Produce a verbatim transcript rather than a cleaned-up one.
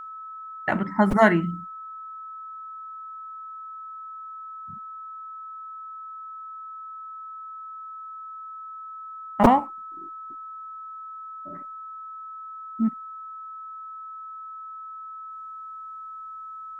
لا بتهزري. اه.